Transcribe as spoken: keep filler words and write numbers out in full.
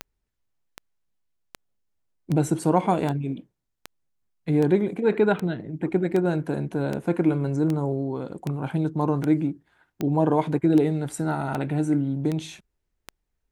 بس بصراحة يعني هي الرجل كده كده احنا، انت كده كده انت انت فاكر لما نزلنا وكنا رايحين نتمرن رجل، ومرة واحدة كده لقينا نفسنا على جهاز البنش.